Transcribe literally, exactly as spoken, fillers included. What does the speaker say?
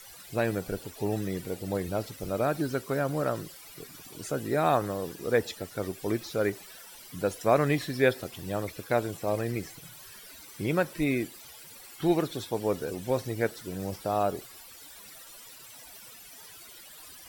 znaju me preko kolumni i preko mojih nastupa na radiju, za koje ja moram sad javno reći, kad kažu političari, da stvarno nisu izvještačeni. Ja ono što kažem stvarno i mislim. I imati tu vrstu slobode u Bosni i Hercegovini, u Mostaru,